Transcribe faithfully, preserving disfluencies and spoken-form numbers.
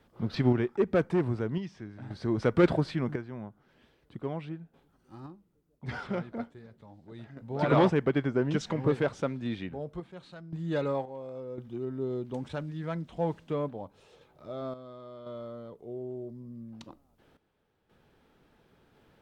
Donc si vous voulez épater vos amis, c'est, c'est, ça peut être aussi une occasion. Hein. Tu commences, Gilles ? Hein ? épater, attends, oui. Bon, tu alors, commences à épater tes amis. Qu'est-ce qu'on oui. peut faire samedi, Gilles ? Bon, on peut faire samedi, alors, euh, de, le, donc samedi vingt-trois octobre, euh, au...